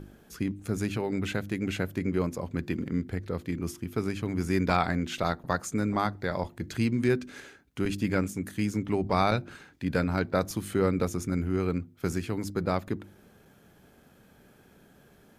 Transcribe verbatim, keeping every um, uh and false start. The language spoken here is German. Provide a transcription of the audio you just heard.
Industrieversicherungen beschäftigen, beschäftigen wir uns auch mit dem Impact auf die Industrieversicherung. Wir sehen da einen stark wachsenden Markt, der auch getrieben wird durch die ganzen Krisen global, die dann halt dazu führen, dass es einen höheren Versicherungsbedarf gibt.